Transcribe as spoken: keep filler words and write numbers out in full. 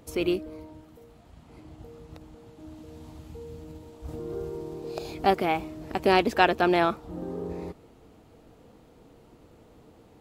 sweetie. Okay, I think I just got a thumbnail.